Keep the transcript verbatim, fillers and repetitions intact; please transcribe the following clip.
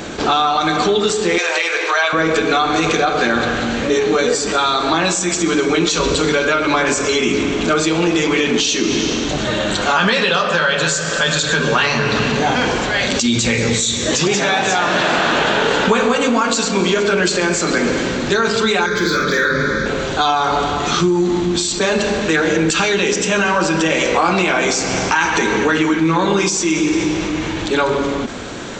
Uh, on the coldest day, the day that Brad Wright did not make it up there, it was uh, minus sixty with a wind chill, took it down to minus eighty. That was the only day we didn't shoot. Uh, I made it up there, I just I just couldn't land. Yeah. Details. We had, um, when, when you watch this movie, you have to understand something. There are three actors up there uh, who spent their entire days, ten hours a day, on the ice, acting, where you would normally see, you know,